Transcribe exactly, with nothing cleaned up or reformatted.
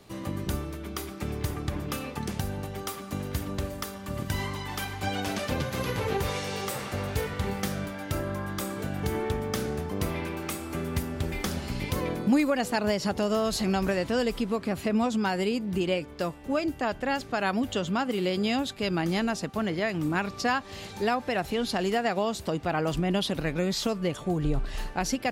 Muy buenas tardes a todos. En nombre de todo el equipo que hacemos Madrid Directo. Cuenta atrás para muchos madrileños que mañana se pone ya en marcha la operación salida de agosto y para los menos el regreso de julio. Así que